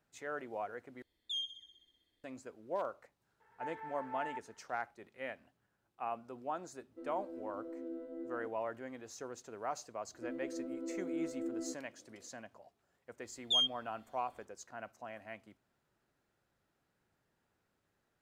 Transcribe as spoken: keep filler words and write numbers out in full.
charity water. It could be things that work. I think more money gets attracted in. Um, the ones that don't work very well are doing a disservice to the rest of us because it makes it e too easy for the cynics to be cynical if they see one more nonprofit that's kind of playing hanky.